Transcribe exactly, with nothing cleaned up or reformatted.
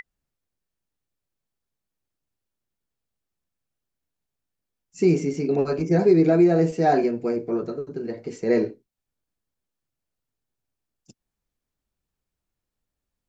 Sí, sí, sí, como que quisieras vivir la vida de ese alguien, pues, y por lo tanto tendrías que ser él.